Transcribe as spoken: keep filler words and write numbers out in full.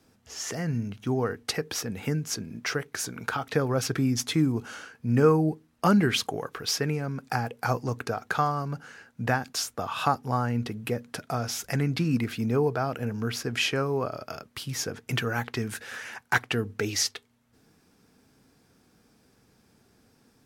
Send your tips and hints and tricks and cocktail recipes to no underscore proscenium at outlook dot com. That's the hotline to get to us. And indeed, if you know about an immersive show, a piece of interactive actor-based